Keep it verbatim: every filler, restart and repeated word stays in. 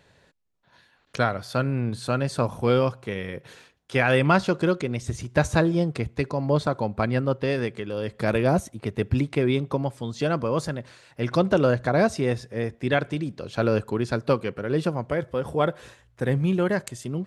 Claro, son, son esos juegos que, que además yo creo que necesitas a alguien que esté con vos acompañándote de que lo descargas y que te explique bien cómo funciona, porque vos en el, el Counter lo descargas y es, es tirar tiritos, ya lo descubrís al toque, pero el Age of Empires podés jugar tres mil horas que si nunca